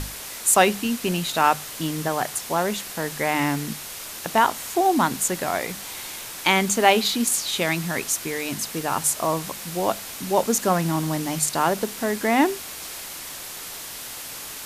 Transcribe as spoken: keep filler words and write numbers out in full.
Sophie finished up in the Let's Flourish program about four months ago. And today she's sharing her experience with us of what, what was going on when they started the program,